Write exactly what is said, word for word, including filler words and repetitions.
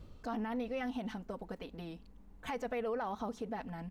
ก่อนหน้านี้ก็ยังเห็นทำตัวปกติดีใครจะไปรู้หรอว่าเขาคิดแบบนั้น